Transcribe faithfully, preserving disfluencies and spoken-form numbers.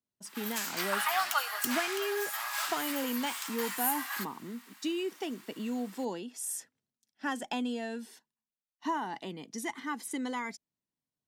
ask you now was, when you finally met your birth mum, do you think that your voice has any of her in it? Does it have similarities?